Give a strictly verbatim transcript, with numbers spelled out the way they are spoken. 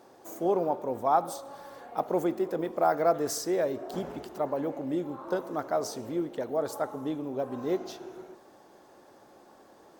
foram aprovados. Aproveitei também para agradecer a equipe que trabalhou comigo, tanto na Casa Civil e que agora está comigo no gabinete.